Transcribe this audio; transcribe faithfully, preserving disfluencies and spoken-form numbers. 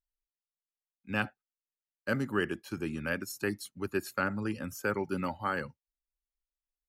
Knapp emigrated to the United States with his family and settled in Ohio.